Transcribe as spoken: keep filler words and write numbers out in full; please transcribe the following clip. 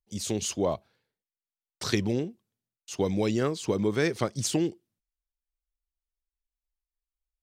ils sont soit très bons, soit moyens, soit mauvais. Enfin, ils sont